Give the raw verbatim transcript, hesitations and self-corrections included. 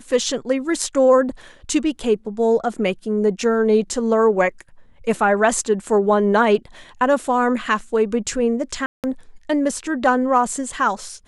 sufficiently restored to be capable of making the journey to Lerwick if I rested for one night at a farm halfway between the town and Mister Dunross's house,